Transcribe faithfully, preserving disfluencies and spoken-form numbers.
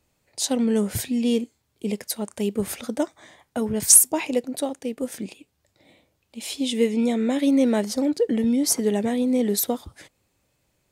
تشرملوه في الليل الا كنتو غطيبوه في الغدا اولا في الصباح الا كنتو غطيبوه في الليل. Les filles, je vais venir mariner ma viande. Le mieux c'est de la mariner le soir